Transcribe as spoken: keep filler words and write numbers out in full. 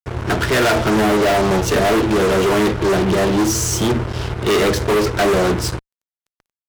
Après la Première Guerre mondiale, il rejoint la Galicie et expose à Lodz.